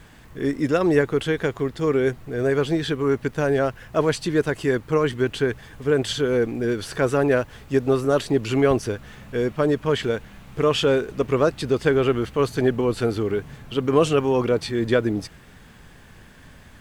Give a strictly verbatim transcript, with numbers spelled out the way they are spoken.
I dla mnie jako człowieka kultury najważniejsze były pytania, a właściwie takie prośby, czy wręcz wskazania jednoznacznie brzmiące. Panie pośle, proszę doprowadźcie do tego, żeby w Polsce nie było cenzury, żeby można było grać Dziady Mickie.